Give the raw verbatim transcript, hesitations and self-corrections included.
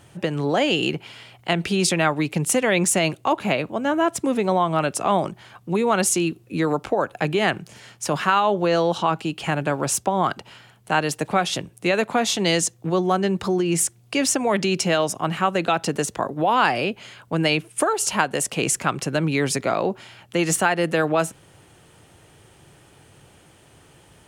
been laid, M Ps are now reconsidering, saying, okay, well, now that's moving along on its own. We want to see your report again. So how will Hockey Canada respond? That is the question. The other question is, will London police give some more details on how they got to this part? Why, when they first had this case come to them years ago, they decided there was